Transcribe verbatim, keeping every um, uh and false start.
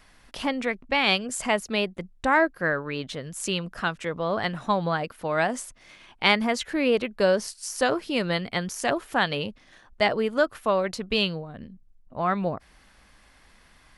Kendrick Banks has made the darker regions seem comfortable and homelike for us, and has created ghosts so human and so funny that we look forward to being one, or more.